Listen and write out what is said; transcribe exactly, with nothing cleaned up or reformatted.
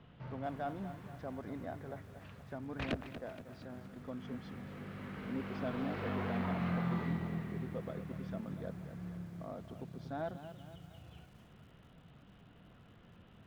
hitungan kami jamur ini adalah jamur yang tidak bisa dikonsumsi. Ini besarnya bagi tanah seperti ini. Jadi Bapak Ibu bisa melihat uh, cukup besar.